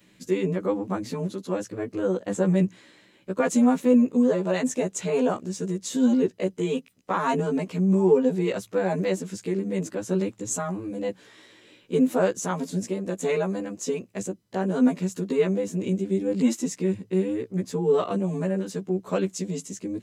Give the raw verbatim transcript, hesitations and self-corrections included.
Hvis det er, inden jeg går på pension, så tror jeg, jeg skal være glad. Altså, men jeg kan godt tænke mig at finde ud af, hvordan skal jeg tale om det, så det er tydeligt, at det ikke bare er noget, man kan måle ved at spørge en masse forskellige mennesker, og så lægge det sammen, men at inden for samfundsvidenskaben, der taler man om ting, altså der er noget, man kan studere med sådan individualistiske øh, metoder, og nogle, man er nødt til at bruge kollektivistiske